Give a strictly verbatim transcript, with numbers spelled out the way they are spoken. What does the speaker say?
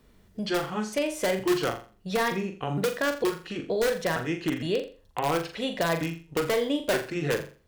जहां से सरगुजा यानी अंबिकापुर की ओर जाने के लिए आज भी गाड़ी बदलनी पड़ती है।